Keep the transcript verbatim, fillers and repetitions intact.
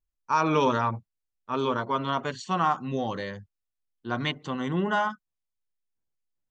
Allora, allora, quando una persona muore, la mettono in una...